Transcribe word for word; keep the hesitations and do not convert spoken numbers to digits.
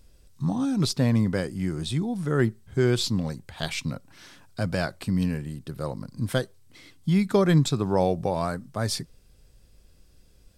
My understanding about you is you're very personally passionate about community development. In fact, you got into the role by basic